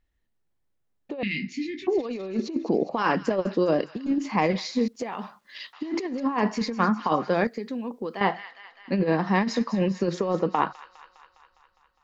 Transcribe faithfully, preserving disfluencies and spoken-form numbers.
对，其实中国有一句古话叫做“因材施教”，我觉得这句话其实蛮好的，而且中国古代那个好像是孔子说的吧，